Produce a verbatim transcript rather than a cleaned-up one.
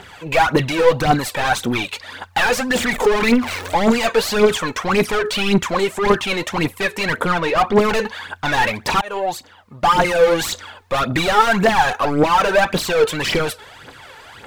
got the deal done this past week. As of this recording, only episodes from twenty thirteen, twenty fourteen, and twenty fifteen are currently uploaded. I'm adding titles, bios, but beyond that, a lot of episodes from the shows.